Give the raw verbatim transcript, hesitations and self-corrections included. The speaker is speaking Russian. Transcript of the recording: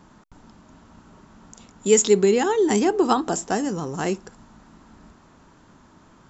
если бы реально я бы вам поставила лайк